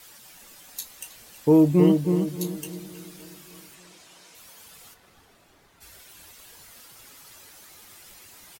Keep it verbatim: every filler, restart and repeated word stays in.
Ogún.